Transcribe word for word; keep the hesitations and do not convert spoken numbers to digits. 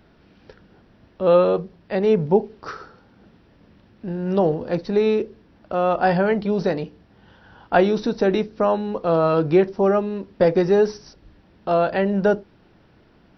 Uh, any book? No, actually uh, I haven't used any. I used to study from uh, Gate Forum packages, uh, and the